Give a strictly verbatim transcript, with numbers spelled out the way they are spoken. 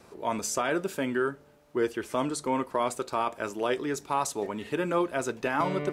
on the side of the finger with your thumb just going across the top as lightly as possible. When you hit a note as a down with the